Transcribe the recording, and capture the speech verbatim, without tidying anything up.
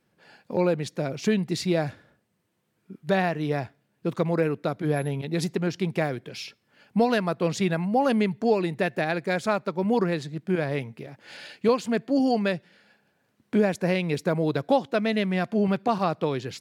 olemista syntisiä, vääriä, jotka murehduttaa pyhän hengen, ja sitten myöskin käytös. Molemmat on siinä, molemmin puolin tätä, älkää saattako murheelliseksi pyhä henkeä. Jos me puhumme pyhästä hengestä ja muuta, kohta menemme ja puhumme pahaa toisesta.